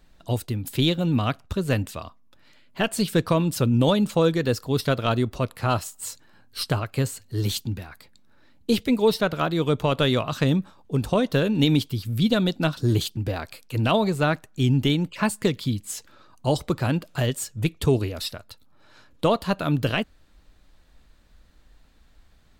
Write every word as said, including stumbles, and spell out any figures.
auf dem fairen Markt präsent war. Herzlich willkommen zur neuen Folge des Großstadtradio-Podcasts Starkes Lichtenberg. Ich bin Großstadtradio-Reporter Joachim und heute nehme ich dich wieder mit nach Lichtenberg, genauer gesagt in den Kaskelkiez, auch bekannt als Viktoriastadt. Dort hat am dreizehnten